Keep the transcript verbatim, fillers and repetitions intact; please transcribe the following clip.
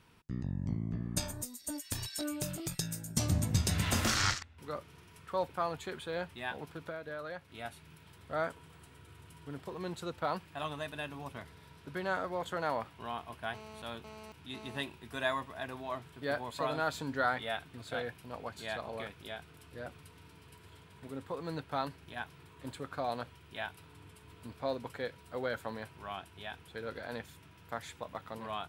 We've got twelve pound of chips here, yeah. What we prepared earlier. Yes. Right, we're going to put them into the pan. How long have they been out of water? They've been out of water an hour. Right, okay. So you, you think a good hour out of water to yeah, before so they're nice and dry. Yeah, you can okay. see they're not wet yeah, at all. Good. Yeah, yeah. We're going to put them in the pan. Yeah. Into a corner. Yeah. And pour the bucket away from you. Right, yeah. So you don't get any fast splat back on you. Right,